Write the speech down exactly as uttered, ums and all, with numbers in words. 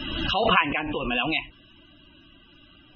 เขาผ่านการตรวจมาแล้วไง